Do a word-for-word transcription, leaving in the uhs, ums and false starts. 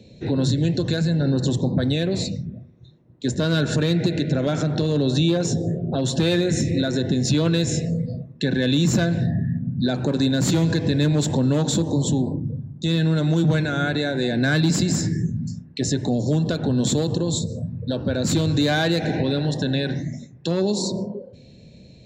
El conocimiento que hacen a nuestros compañeros que están al frente, que trabajan todos los días, a ustedes, las detenciones que realizan, la coordinación que tenemos con OXXO, con su, tienen una muy buena área de análisis que se conjunta con nosotros, la operación diaria que podemos tener todos.